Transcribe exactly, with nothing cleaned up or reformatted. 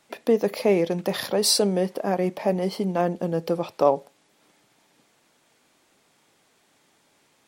Bydd y ceir yn dechrau symud ar ei pen ei hunain yn y dyfodol.